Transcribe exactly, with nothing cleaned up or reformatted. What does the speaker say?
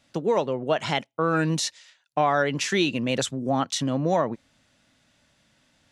the world, or what had earned our intrigue and made us want to know more.